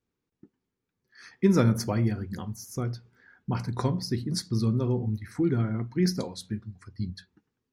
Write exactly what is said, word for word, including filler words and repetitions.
In seiner zweijährigen Amtszeit machte Komp sich insbesondere um die Fuldaer Priesterausbildung verdient.